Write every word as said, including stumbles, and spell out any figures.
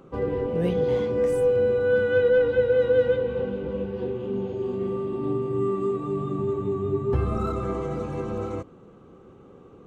relax.